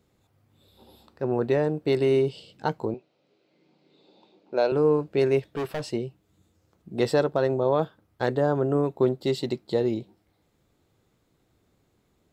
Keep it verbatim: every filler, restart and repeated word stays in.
Kemudian pilih akun, lalu pilih privasi, geser paling bawah ada menu kunci sidik jari.